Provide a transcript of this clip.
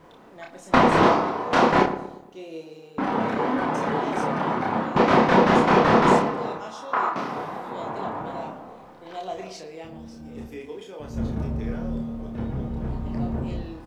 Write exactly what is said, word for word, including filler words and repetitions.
una presentación que se hizo el de mayo de la primera, primer ladrillo, digamos. ¿Y el fideicomiso de avanzar está integrado?